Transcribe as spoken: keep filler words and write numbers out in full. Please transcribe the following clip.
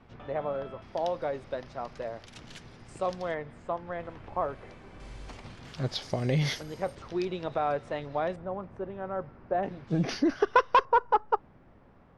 They have a, there's a Fall Guys bench out there. Somewhere in some random park. That's funny. And they kept tweeting about it saying, why is no one sitting on our bench?